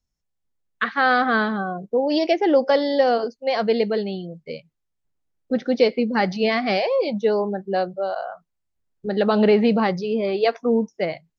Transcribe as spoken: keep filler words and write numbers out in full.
हाँ हाँ हाँ, तो वो ये कैसे लोकल उसमें अवेलेबल नहीं होते। कुछ कुछ ऐसी भाजियां हैं जो मतलब अ, मतलब अंग्रेजी भाजी है या फ्रूट्स है,